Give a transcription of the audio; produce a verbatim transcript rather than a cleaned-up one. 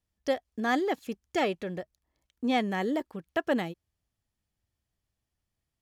ട്ട് നല്ല ഫിറ്റ് ആയിട്ടുണ്ട്. ഞാൻ നല്ല കുട്ടപ്പനായി.